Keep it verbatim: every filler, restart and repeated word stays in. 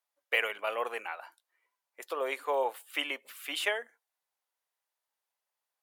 pero el valor de nada. Esto lo dijo Philip Fisher.